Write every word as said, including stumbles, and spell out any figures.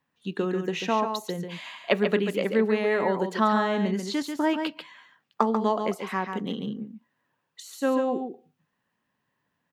you go, go to the shops and everybody's, everybody's everywhere, everywhere all the time. And it's, and it's just, just like, like a lot, lot is happening. happening. So